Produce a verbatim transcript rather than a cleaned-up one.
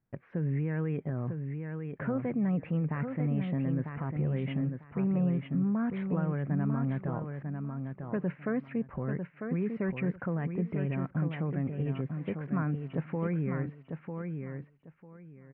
severely ill. Severely COVID nineteen vaccination in this population remains much lower than among adults. For the first report, researchers collected data on children ages six months to four years.